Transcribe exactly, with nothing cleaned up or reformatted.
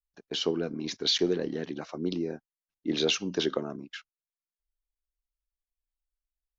és sobre l'administració de la llar i la família i els assumptes econòmics.